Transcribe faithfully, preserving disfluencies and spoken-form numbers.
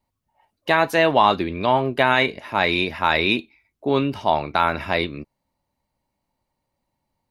家姐話聯安街係喺觀塘但係唔